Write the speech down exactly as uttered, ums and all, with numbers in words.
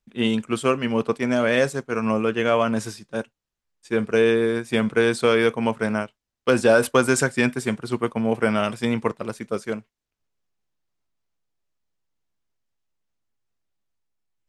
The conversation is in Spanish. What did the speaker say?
E incluso mi moto tiene A B S, pero no lo llegaba a necesitar. Siempre, siempre he sabido cómo frenar. Pues ya después de ese accidente siempre supe cómo frenar sin importar la situación.